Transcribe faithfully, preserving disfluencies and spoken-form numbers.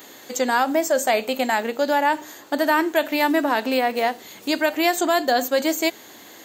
चुनाव में सोसाइटी के नागरिकों द्वारा मतदान प्रक्रिया में भाग लिया गया। ये प्रक्रिया सुबह दस बजे से